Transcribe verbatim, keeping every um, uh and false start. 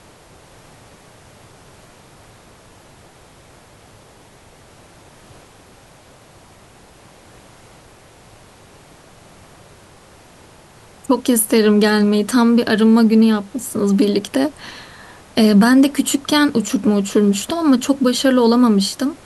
Çok isterim gelmeyi. Tam bir arınma günü yapmışsınız birlikte. Ee, ben de küçükken uçurtma uçurmuştum ama çok başarılı olamamıştım.